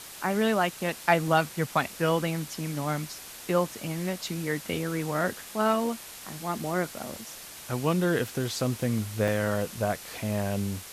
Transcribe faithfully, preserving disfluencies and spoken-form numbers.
I really like it. I love your point, building team norms built into your daily workflow. I want more of those. I wonder if there's something there that can